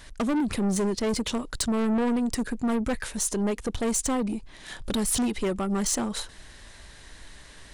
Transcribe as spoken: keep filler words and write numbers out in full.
A woman comes in at eight o'clock tomorrow morning to cook my breakfast and make the place tidy, but I sleep here by myself.